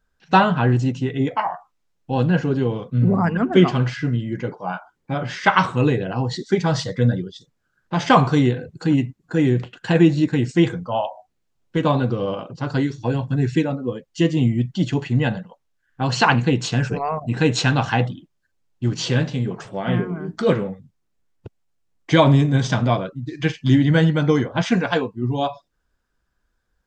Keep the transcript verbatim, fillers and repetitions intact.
三还是 G T A 二，我那时候就哇，嗯非那么早常痴迷于这款它沙盒类的，然后写非常写真的游戏。它上可以可以可以开飞机，可以飞很高，飞到那个它可以好像可以飞到那个接近于地球平面那种。然后下你可以潜水，哇，你可以潜到海底，有潜艇，有船，有有天呐，各种只要您能想到的，这是里里面一般都有。它甚至还有，比如说